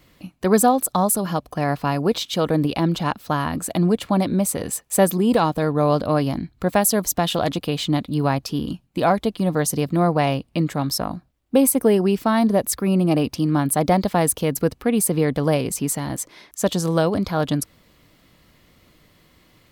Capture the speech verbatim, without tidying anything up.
The results also help clarify which children the MCHAT flags and which one it misses, says lead author Roald Oyen, professor of special education at U I T, the Arctic University of Norway, in Tromsø. Basically, we find that screening at eighteen months identifies kids with pretty severe delays, he says, such as a low intelligence